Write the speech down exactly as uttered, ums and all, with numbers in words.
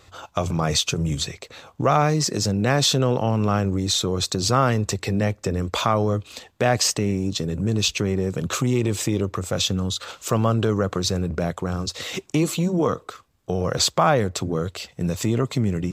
of Maestro Music. Rise is a national online resource designed to connect and empower backstage and administrative and creative theater professionals from underrepresented backgrounds. If you work or aspire to work in the theater community,